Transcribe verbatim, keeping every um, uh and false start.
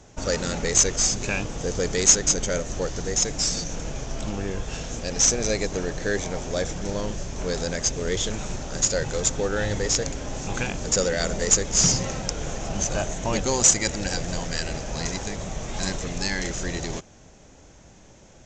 play non-basics. Okay. If they play basics, I try to port the basics. Over here. And as soon as I get the recursion of Life of Malone with an exploration, I start ghost quartering a basic. Okay. Until they're out of basics. So that point. The goal is to get them to have no mana to play anything, and then from there you're free to do